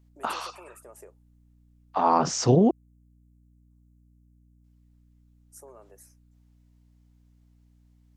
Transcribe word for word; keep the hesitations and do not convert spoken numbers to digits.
めちゃくちゃトイレしてますよ。ああ、そう。そうなんです。